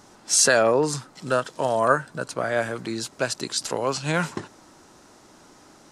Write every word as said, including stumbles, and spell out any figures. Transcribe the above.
cells that are, that's why I have these plastic straws here,